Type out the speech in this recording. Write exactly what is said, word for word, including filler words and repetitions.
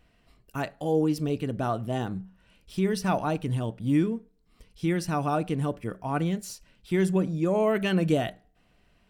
I always make it about them. Here's how I can help you. Here's how I can help your audience. Here's what you're going to get.